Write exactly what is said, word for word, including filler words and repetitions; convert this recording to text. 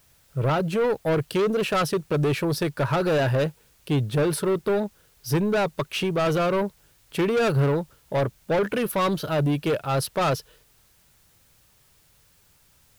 राज्यों और केंद्र शासित प्रदेशों से कहा गया है कि जल स्रोतों, जिंदा पक्षी बाजारों, चिड़ियाघरों और पोल्ट्री फ़ार्म्स आदि के आसपास